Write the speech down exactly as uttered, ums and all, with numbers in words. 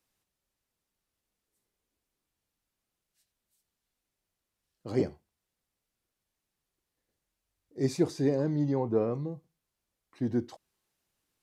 Rien. Et sur ces un million d'hommes, plus de